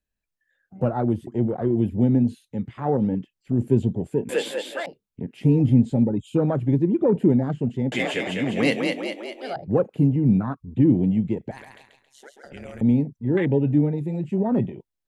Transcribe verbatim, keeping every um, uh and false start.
but I was it, it was women's empowerment through physical fitness. Right. You're changing somebody so much, because if you go to a national championship and you win, win, win, win, win. What can you not do when you get back? You know what I mean? You're able to do anything that you want to do.